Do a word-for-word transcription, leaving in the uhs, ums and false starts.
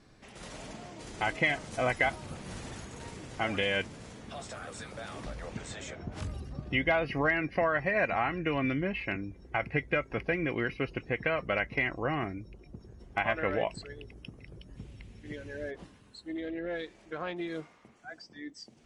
I can't, like, I... I'm dead. Hostiles inbound on your position. You guys ran far ahead. I'm doing the mission. I picked up the thing that we were supposed to pick up, but I can't run. I have to right, walk. Sweeney. Sweeney on your right. Sweeney on your right. Behind you. Axe dudes.